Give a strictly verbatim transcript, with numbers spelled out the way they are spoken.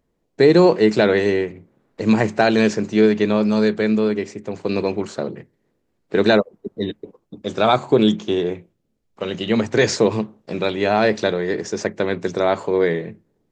Pero, eh, claro, eh, es más estable en el sentido de que no, no dependo de que exista un fondo concursable. Pero claro, el, el trabajo con el que, con el que yo me estreso, en realidad es, claro, es exactamente el trabajo de,